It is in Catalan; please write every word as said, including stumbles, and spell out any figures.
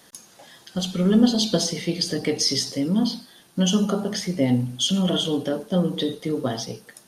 Els problemes específics d'aquests sistemes no són cap accident, són el resultat de l'objectiu bàsic.